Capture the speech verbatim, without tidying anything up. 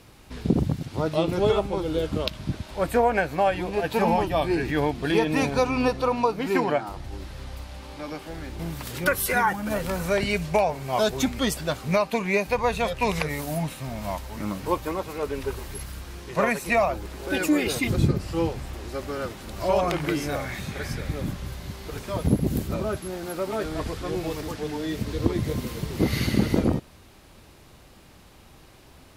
А твоя фамілія яка? Оцього не знаю, а цього як же його, блін. Я тобі кажу, не тормози. Місюра. Надо фамілію. Та сядь, мене заїбав, нахуй. Та чіпись, нахуй. Натур, я тебе зараз теж усну, нахуй. Хлопці, у нас вже один без руки. Присядь. Ти чуєш? Що? Заберемо. Що тобі? Присядь. Присядь. Забрать, не забрать, а постанову не потім.